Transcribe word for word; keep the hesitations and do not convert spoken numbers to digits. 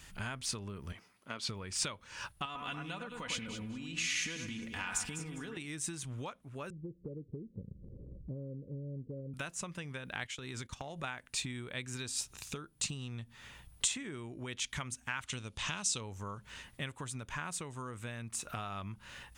Absolutely. Absolutely. So um, um, another, another question, question that we should be asking really is, is what was this dedication? Um, and um, that's something that actually is a callback to Exodus thirteen two, which comes after the Passover. And of course, in the Passover event, um,